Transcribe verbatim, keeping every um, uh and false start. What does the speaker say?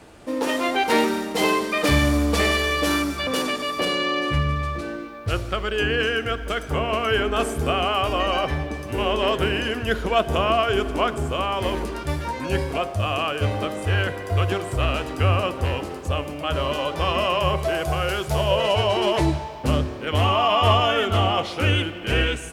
Это время такое настало, молодым не хватает вокзалов, не хватает на всех, кто дерзать готов, самолетов и поездов. Подпевай наши песни.